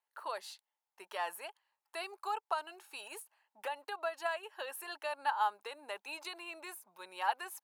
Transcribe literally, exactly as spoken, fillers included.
خۄش تکیاز تٔمۍ کوٚر پنن فیس گھنٹہٕ بجایہ حٲصل کرنہٕ آمتٮ۪ن نتیجن ہٕنٛدس بنیادس